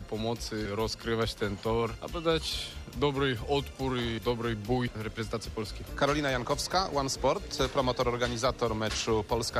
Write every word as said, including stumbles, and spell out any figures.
pomocy rozkrywać ten tor, aby dać dobry odpór i dobry bój reprezentacji Polski. Karolina Jankowska, One Sport, promotor, organizator meczu Polska